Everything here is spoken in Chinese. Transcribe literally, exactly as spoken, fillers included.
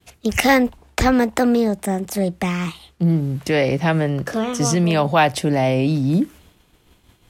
你看他们都没有长嘴巴。嗯，对，他们只是没有画出来而已。